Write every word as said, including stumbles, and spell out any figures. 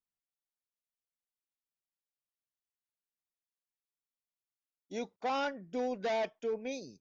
You can't do that to me.